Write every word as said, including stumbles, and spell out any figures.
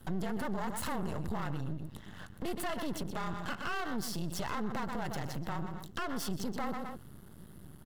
毋则较无臭着破味。你早起一包，啊暗时食暗饱过来食一包，暗时一包。